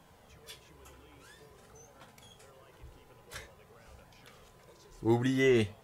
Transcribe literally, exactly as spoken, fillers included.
Oublié.